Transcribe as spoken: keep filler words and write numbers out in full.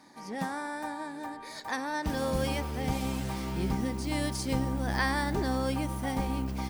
I know you think you could do too. I know you think